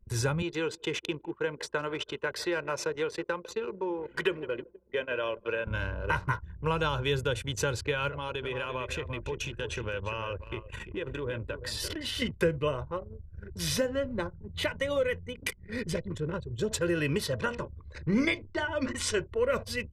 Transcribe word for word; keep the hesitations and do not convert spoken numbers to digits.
Zamířil s těžkým kufrem k stanovišti taxi a nasadil si tam přilbu. Kde mu velí? Generál Brenner. Mladá hvězda švýcarské armády vyhrává všechny počítačové války. Je v druhém taxi. Slyšíte, Bláha? Zelenáč a teoretik. Zatímco nás už zocelili mise, brato. Nedáme se porazit